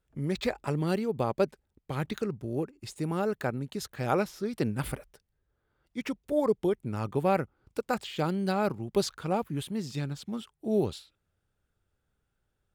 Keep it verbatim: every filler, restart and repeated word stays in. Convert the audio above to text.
مےٚ چھےٚ الماریو باپت پارٹیکل بورڈ استعمال کرنہٕ کس خیالس سۭتۍ نفرت۔ یہ چھ پوٗرٕ پٲٹھۍ ناگوار تہٕ تتھ شاندار روپس خلاف یس مےٚ ذہنس منٛز اوس۔